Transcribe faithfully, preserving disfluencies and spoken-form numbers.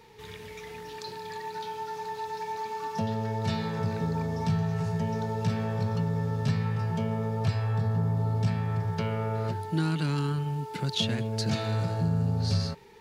Not on projectors.